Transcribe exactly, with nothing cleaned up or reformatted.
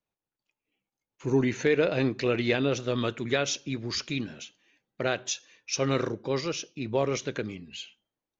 Prolifera en clarianes de matollars i bosquines, prats, zones rocoses i vores de camins.